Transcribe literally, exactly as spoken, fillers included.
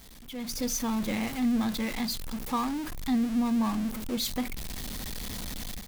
addressed his father and mother as Papang and Mamang, respectively.